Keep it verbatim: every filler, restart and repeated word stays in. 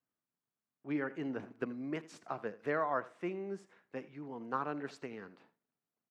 We are in the, the midst of it. There are things that you will not understand.